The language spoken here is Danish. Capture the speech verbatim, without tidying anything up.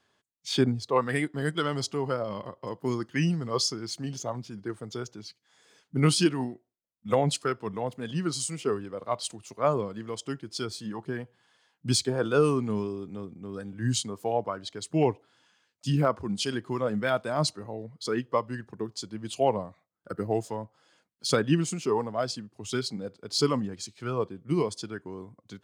Sjælden historie. Man kan ikke man kan ikke lade være med at stå her og og både grine, men også, øh, smile samtidig. Det er jo fantastisk. Men nu siger du launch prep og launch, men alligevel så synes jeg jo, I har været ret struktureret og alligevel også dygtige til at sige: "Okay, vi skal have lavet noget noget noget analyse, noget forarbejde. Vi skal have spurgt de her potentielle kunder om, hvad er deres behov, så ikke bare bygge et produkt til det, vi tror, der er behov for." Så alligevel synes jeg jo undervejs i processen, at at selvom I har eksekveret, og det lyder også til, det er gået, og det